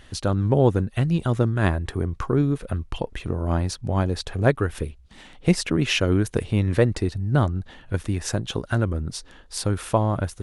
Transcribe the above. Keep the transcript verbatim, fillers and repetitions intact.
has done more than any other man to improve and popularize wireless telegraphy, history shows that he invented none of the essential elements so far as the